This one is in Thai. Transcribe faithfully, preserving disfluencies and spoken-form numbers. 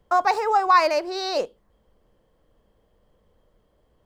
เออไปให้ไวๆเลยพี่